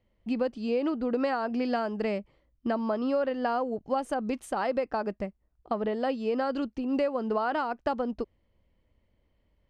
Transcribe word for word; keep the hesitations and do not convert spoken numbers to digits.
ಇವತ್ತು ಏನೂ ದುಡಿಮೆ ಆಗಲಿಲ್ಲ ಅಂದರೆ ನಮ್ಮ ಮನೆಯವರೆಲ್ಲ ಉಪವಾಸ ಬಿದ್ದು ಸಾಯ್ಬೇಕಾಗತ್ತೆ. ಅವರೆಲ್ಲ ಏನಾದರೂ ತಿಂದೆ ಒಂದು ವಾರ ಆಗ್ತಾ ಬಂತು.